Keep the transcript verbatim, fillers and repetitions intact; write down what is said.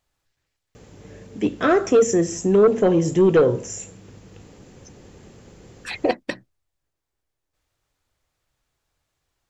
The artist is known for his doodles.